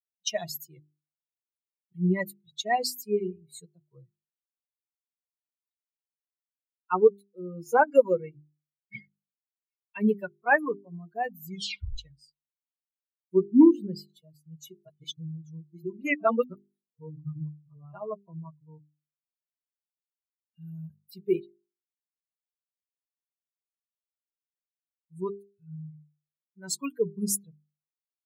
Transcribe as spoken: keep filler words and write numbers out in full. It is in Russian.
причастие. Принять причастие и все такое. А вот э, заговоры, они, как правило, помогают здесь сейчас. Вот нужно сейчас начитать, точнее, нужно без рублей, там вот стало, помогло. Теперь, вот насколько быстро